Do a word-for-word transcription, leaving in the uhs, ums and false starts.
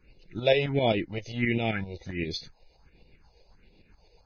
Lay white with U nine, please.